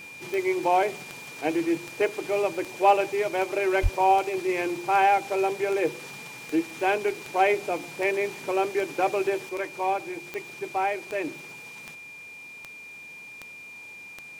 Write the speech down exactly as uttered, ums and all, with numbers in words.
singing voice, and it is typical of the quality of every record in the entire Columbia list. The standard price of ten-inch Columbia double-disc records is sixty-five cents.